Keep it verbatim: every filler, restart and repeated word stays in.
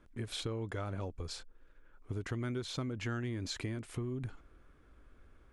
If so, God help us. With a tremendous summit journey and scant food,